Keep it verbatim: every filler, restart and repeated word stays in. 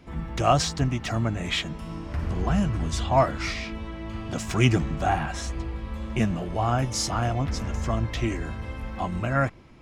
dust and determination. The land was harsh, the freedom vast. In the wide silence of the frontier, America